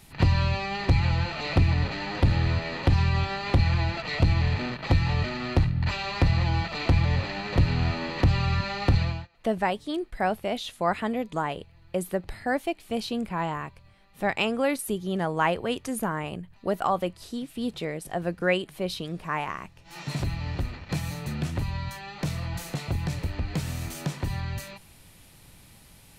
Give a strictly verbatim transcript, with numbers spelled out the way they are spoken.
The Viking ProFish four hundred Lite is the perfect fishing kayak for anglers seeking a lightweight design with all the key features of a great fishing kayak.